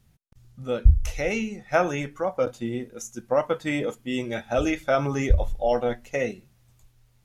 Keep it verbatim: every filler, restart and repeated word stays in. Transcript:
The K-Halley property is the property of being a Halley family of order "K".